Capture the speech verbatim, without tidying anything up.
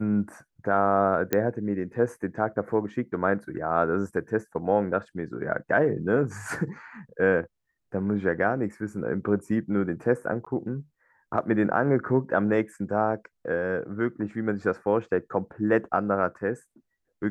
Und da, der hatte mir den Test den Tag davor geschickt und meint so, ja, das ist der Test von morgen. Dachte ich mir so, ja, geil, ne? äh, Da muss ich ja gar nichts wissen. Im Prinzip nur den Test angucken. Hab mir den angeguckt am nächsten Tag. Äh, wirklich, wie man sich das vorstellt, komplett anderer Test.